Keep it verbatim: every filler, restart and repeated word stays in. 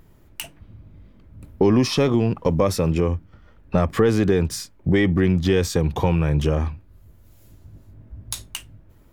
Olusegun Obasanjo na president wey bring G S M come Naija.